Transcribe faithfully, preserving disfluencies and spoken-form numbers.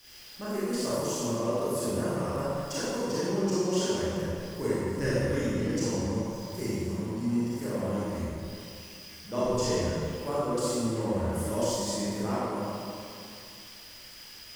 Ma che questa fosse una valutazione errata ci accorgemmo il giorno seguente. Quelli del primo giorno che non mi dimenticherò mai più. Dopo cena, quando la signora e Flossie si ritirarono